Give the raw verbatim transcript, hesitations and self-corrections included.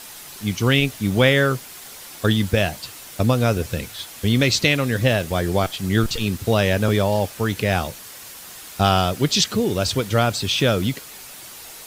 You drink, you wear, or you bet, among other things. I mean, you may stand on your head while you're watching your team play. I know you all freak out, uh, which is cool. That's what drives the show. You